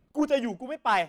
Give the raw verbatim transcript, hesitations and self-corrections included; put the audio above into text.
กูจะอยู่กูไม่ไป